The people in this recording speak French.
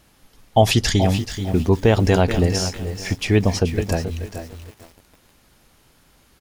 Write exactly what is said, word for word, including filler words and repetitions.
Amphitryon, le beau-père d'Héraclès, fut tué dans cette bataille.